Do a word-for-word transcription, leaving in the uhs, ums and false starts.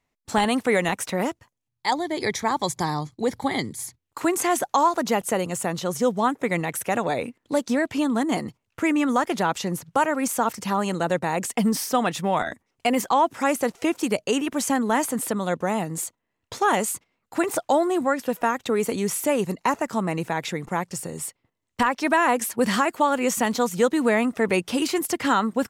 Planning for your next trip? Elevate your travel style with Quince. Quince has all the jet-setting essentials you'll want for your next getaway, like European linen, premium luggage options, buttery soft Italian leather bags, and so much more. And is all priced at fifty to eighty percent less than similar brands. Plus, Quince only works with factories that use safe and ethical manufacturing practices. Pack your bags with high-quality essentials you'll be wearing for vacations to come with